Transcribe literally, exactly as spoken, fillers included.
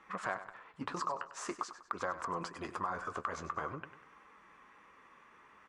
In fact, it has got six chrysanthemums in its mouth at the present moment.